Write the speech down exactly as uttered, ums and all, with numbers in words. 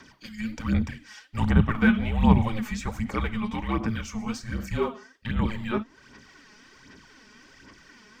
Evidentemente, no quiere perder ni uno de los beneficios fiscales que le otorga tener su residencia en los Emiratos.